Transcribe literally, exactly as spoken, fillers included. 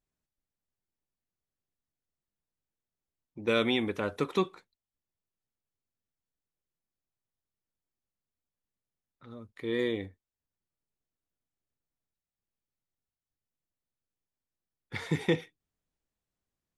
ده مين بتاع التوك توك؟ اوكي.